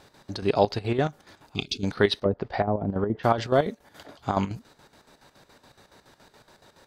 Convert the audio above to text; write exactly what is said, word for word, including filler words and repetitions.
into the alter here uh, to increase both the power and the recharge rate. Um,